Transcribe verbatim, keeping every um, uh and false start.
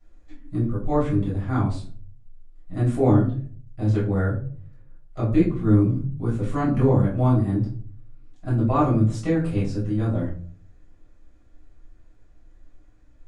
in proportion to the house, and formed, as it were, a big room with the front door at one end and the bottom of the staircase at the other.